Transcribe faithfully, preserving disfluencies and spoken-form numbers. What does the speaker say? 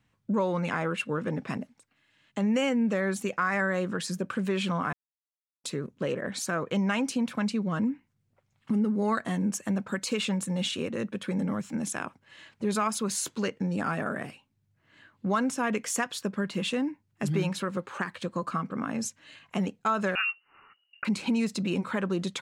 role in the Irish War of Independence. And then there's the I R A versus the Provisional I R A two later. So in nineteen twenty-one, when the war ends and the partition's initiated between the North and the South, there's also a split in the I R A. One side accepts the partition as mm-hmm. being sort of a practical compromise, and the other continues to be incredibly determined